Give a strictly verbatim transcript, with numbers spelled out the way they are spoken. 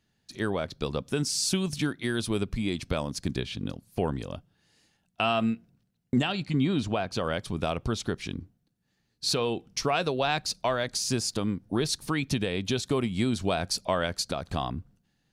earwax buildup. Then soothe your ears with a pH balance conditioner formula. Um, now you can use WaxRx without a prescription. So try the WaxRx system risk-free today. Just go to use wax R X dot com.